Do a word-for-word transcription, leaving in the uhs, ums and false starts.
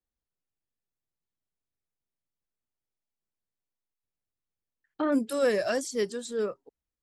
嗯，对，而且就是